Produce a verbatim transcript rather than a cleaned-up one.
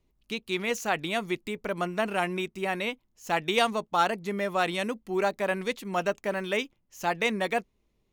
ਕਿ ਕਿਵੇਂ ਸਾਡੀਆਂ ਵਿੱਤੀ ਪ੍ਰਬੰਧਨ ਰਣਨੀਤੀਆਂ ਨੇ ਸਾਡੀਆਂ ਵਪਾਰਕ ਜ਼ਿੰਮੇਵਾਰੀਆਂ ਨੂੰ ਪੂਰਾ ਕਰਨ ਵਿੱਚ ਮਦਦ ਕਰਨ ਲਈ ਸਾਡੇ ਨਕਦ